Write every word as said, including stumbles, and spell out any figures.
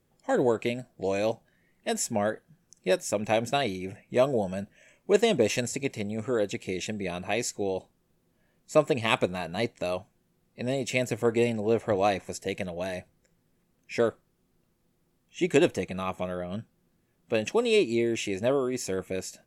hardworking, loyal, and smart, yet sometimes naive, young woman with ambitions to continue her education beyond high school. Something happened that night, though, and any chance of her getting to live her life was taken away. Sure, she could have taken off on her own, but in twenty-eight years she has never resurfaced,